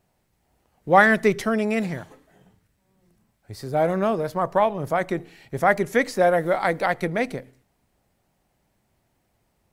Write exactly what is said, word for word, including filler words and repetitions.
Why aren't they turning in here? He says, I don't know. That's my problem. If I could, if I could fix that, I, I, I could make it.